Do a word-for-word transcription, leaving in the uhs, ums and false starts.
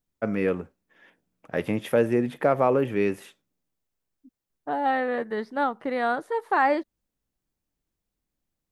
camelo. A gente fazia ele de cavalo às vezes. Ai, meu Deus. Não, criança faz.